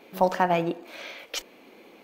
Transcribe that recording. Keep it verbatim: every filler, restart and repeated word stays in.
font travailler.